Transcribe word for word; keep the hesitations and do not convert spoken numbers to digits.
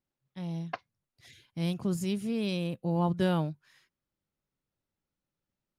É. É, inclusive, ô Aldão